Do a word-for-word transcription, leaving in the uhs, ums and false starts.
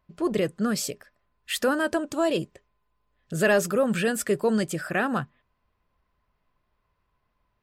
пудрят носик. Что она там творит? За разгром в женской комнате храма